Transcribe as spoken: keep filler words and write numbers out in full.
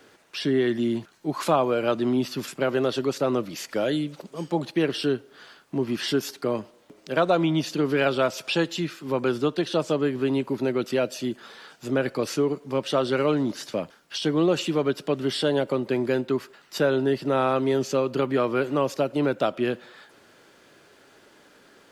przyjęli uchwałę Rady Ministrów w sprawie naszego stanowiska i no, punkt pierwszy mówi wszystko. Rada Ministrów wyraża sprzeciw wobec dotychczasowych wyników negocjacji z Mercosur w obszarze rolnictwa, w szczególności wobec podwyższenia kontyngentów celnych na mięso drobiowe na ostatnim etapie